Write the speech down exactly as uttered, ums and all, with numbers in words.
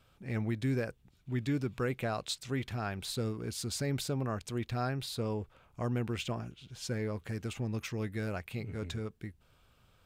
And we do that. We do the breakouts three times. So it's the same seminar three times. So our members don't say, okay, this one looks really good, I can't mm-hmm. go to it.